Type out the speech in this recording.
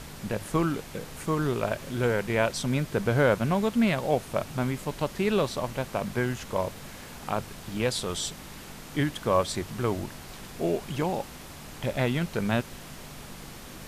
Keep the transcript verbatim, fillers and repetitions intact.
det full, fullödiga som inte behöver något mer offer. Men vi får ta till oss av detta budskap att Jesus utgav sitt blod. Och ja, det är ju inte med